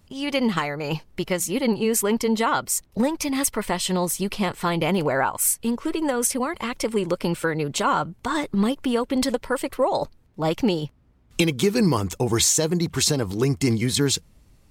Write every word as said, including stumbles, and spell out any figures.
You didn't hire me because you didn't use LinkedIn Jobs. LinkedIn has professionals you can't find anywhere else, including those who aren't actively looking for a new job, but might be open to the perfect role, like me. In a given month, over seventy percent of LinkedIn users